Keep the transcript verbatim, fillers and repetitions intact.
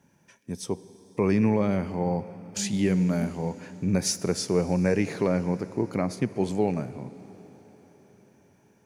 Něco plynulého, příjemného, nestresového, nerychlého, takového krásně pozvolného.